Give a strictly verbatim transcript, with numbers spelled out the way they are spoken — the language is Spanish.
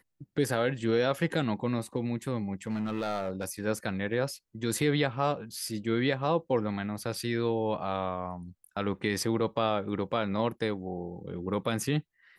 Pues a ver, yo de África no conozco mucho, mucho menos la- las Islas Canarias. Yo sí he viajado, si yo he viajado, por lo menos ha sido a, a lo que es Europa, Europa del Norte o Europa en sí.